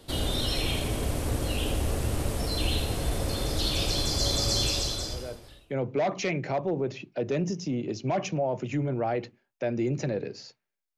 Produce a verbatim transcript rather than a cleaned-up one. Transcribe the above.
You know, blockchain coupled with identity is much more of a human right than the internet is.